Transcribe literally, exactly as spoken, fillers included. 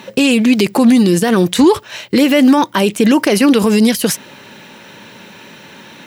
et élus des communes alentours. L'événement a été l'occasion de revenir sur